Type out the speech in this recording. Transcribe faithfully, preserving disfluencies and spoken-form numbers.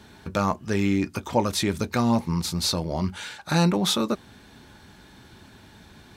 about the, the quality of the gardens and so on, and also the